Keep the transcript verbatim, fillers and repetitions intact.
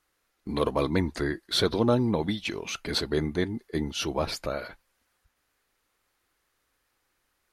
Normalmente se donan novillos que se venden en subasta.